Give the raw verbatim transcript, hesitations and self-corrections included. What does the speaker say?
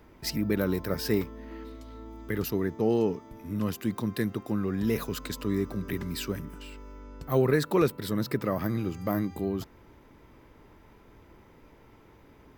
sirve la letra C, pero sobre todo no estoy contento con lo lejos que estoy de cumplir mis sueños. Aborrezco a las personas que trabajan en los bancos,